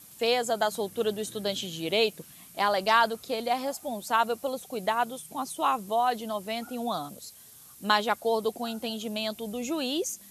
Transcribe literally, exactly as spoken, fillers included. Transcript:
defesa da soltura do estudante de Direito, é alegado que ele é responsável pelos cuidados com a sua avó de noventa e um anos. Mas, de acordo com o entendimento do juiz,